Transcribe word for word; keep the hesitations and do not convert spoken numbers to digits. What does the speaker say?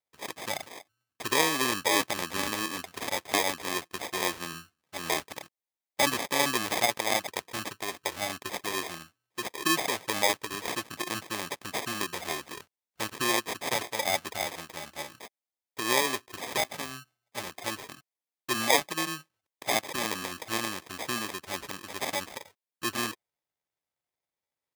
Today we embark on a journey into the psychology of persuasion and marketing. Understanding the psychological principles behind persuasion is crucial for marketers seeking to influence consumer behavior and create successful advertising campaigns. The role of perception and attention. In marketing, capturing and maintaining a consumer's attention is essential. With the